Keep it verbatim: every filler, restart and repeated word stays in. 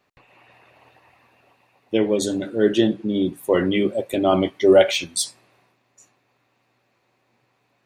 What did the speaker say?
There was an urgent need for new economic directions.